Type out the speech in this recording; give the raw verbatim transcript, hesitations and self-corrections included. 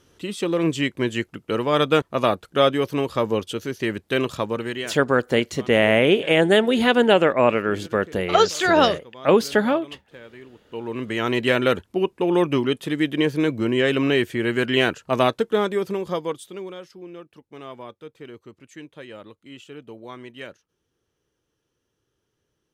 Tişalaryň jekme-jeklikleri barada Azatlyk Radiosynyň habarçysy Sebitden habar berýär. It's her birthday today, and then we have another auditor's birthday. Osterhout. Osterhout? Kutlugyny beýan edýärler. Bu kutlugylar döwlet telewizionyny göni ýaýlymyna efire berilýär. Azatlyk Radiosynyň habarçysyna görä şu günler Türkmenabadda teleköprü üçin taýýarlyk işleri dowam edýär.